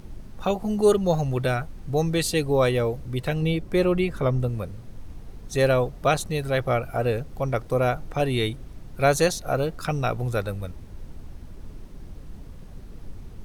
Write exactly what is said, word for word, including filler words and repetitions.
फावखुंगुर महमूदआ बम्बे से गवायाव बिथांनि पेर'डी खालामदोंमोन, जेराव बासनि ड्राइभार आरो कन्डाक्टरा फारियै राजेश आरो खान्ना बुंजादोंमोन।